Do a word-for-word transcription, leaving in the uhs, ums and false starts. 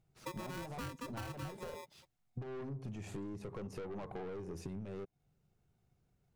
não vai acontecer nada, mas é muito difícil acontecer alguma coisa assim, meio